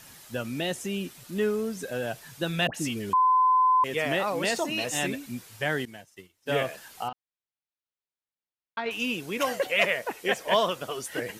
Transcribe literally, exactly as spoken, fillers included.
the messy news, uh, the messy news. It's yeah, me oh, messy, messy and very messy. So, yeah. uh, that is, we don't care. It's all of those things.